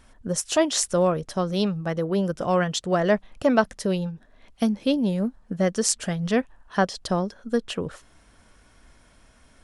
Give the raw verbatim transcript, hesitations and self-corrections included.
The strange story told him by the winged orange dweller came back to him, and he knew that the stranger had told the truth.